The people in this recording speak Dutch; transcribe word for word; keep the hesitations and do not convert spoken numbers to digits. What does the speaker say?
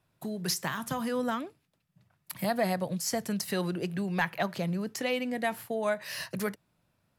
Cool bestaat al heel lang. He, we hebben ontzettend veel. Ik doe, maak elk jaar nieuwe trainingen daarvoor. Het wordt